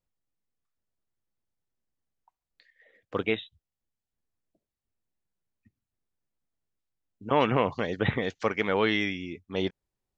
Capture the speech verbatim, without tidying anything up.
Porque es, no, no, es, es porque me voy, me